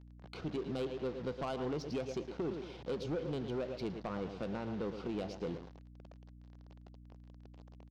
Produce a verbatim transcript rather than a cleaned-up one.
Could it make the, the final list? Yes, it could. It's written and directed by Fernando Frias del